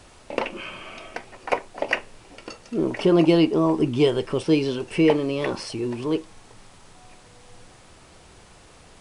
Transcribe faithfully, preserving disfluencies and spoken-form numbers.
Oh, can I get it all together? Because these are a pain in the ass usually.